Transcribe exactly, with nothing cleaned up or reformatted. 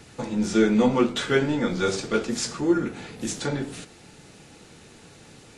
In the normal training on the osteopathic school, it's twenty